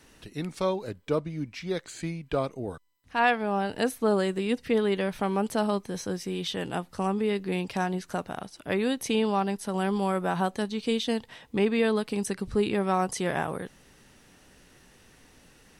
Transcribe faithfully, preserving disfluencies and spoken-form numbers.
to info at w g x c dot org. Hi everyone, it's Lily, the youth peer leader from Mental Health Association of Columbia Greene County's Clubhouse. Are you a teen wanting to learn more about health education? Maybe you're looking to complete your volunteer hours.